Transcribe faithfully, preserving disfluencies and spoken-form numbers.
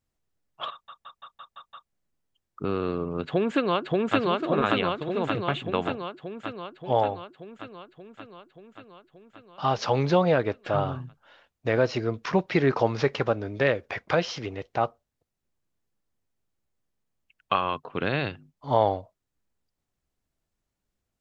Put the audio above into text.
그 송승헌? 아 송승헌? 송승헌 아니야. 송승헌 백팔십 넘어. 어, 아, 정정해야겠다. 아, 내가 지금 프로필을 검색해봤는데 백팔십이네, 딱. 아 그래? 어,